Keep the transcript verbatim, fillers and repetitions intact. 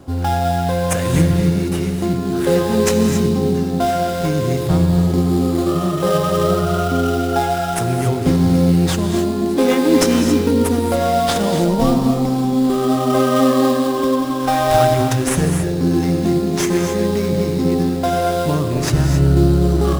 在雨天很近的地方，总有一双眼睛在守望，它有着森林绚丽的梦想。